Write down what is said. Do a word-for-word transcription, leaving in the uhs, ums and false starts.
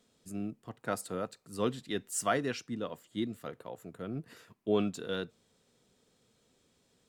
diesen Podcast hört, solltet ihr zwei der Spiele auf jeden Fall kaufen können. Und äh,